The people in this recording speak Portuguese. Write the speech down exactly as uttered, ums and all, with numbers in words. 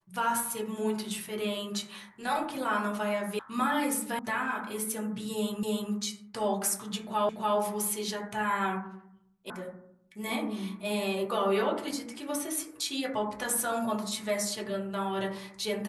vai ser muito diferente, não que lá não vai haver, mas vai dar esse ambiente tóxico de qual, qual você já tá, né? É, igual eu acredito que você sentia palpitação quando estivesse chegando na hora de entrar